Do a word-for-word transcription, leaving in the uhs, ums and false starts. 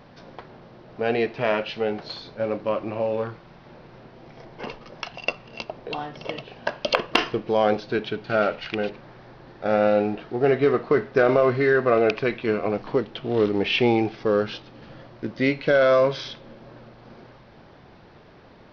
many attachments, and a button holder. Blind stitch. The blind stitch attachment. And we're going to give a quick demo here, but I'm going to take you on a quick tour of the machine first. The decals